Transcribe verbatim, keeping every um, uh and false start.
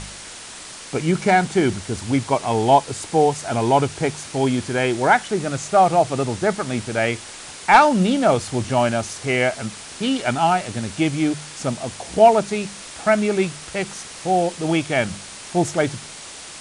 But you can too, because we've got a lot of sports and a lot of picks for you today. We're actually going to start off a little differently today. Al Ninos will join us here, and he and I are going to give you some quality Premier League picks for the weekend. Full slate of